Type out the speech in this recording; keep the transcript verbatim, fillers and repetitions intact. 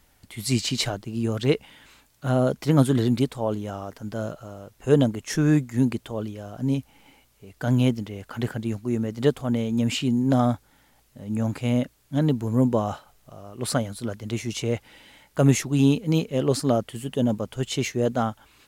tuzi chi cha de yore uh tringa zu lerim di tholia tanda pheonang ge chu gyung gi tholia ani kangye de khande khande yong gu yeme de thone nyamshi na nyongkhe ani bumro ba losa yang zu la de shu che kami shu gi ani losla tuzu tena ba thoche shu ya da